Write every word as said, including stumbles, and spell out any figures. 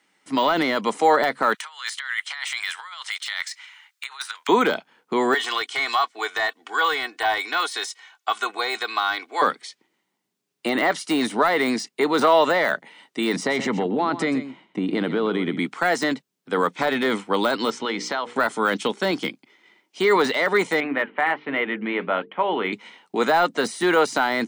Millennia before Eckhart Tolle started cashing his royalty checks, it was the Buddha who originally came up with that brilliant diagnosis of the way the mind works. In Epstein's writings, it was all there. The insatiable wanting, the inability to be present, the repetitive, relentlessly self-referential thinking. Here was everything that fascinated me about Tolle without the pseudoscience